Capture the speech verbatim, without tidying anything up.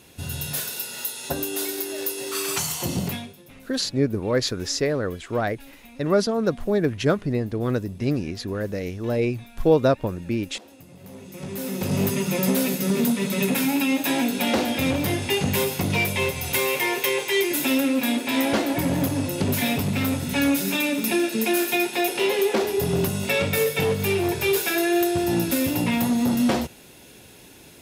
Chris knew the voice of the sailor was right and was on the point of jumping into one of the dinghies where they lay pulled up on the beach.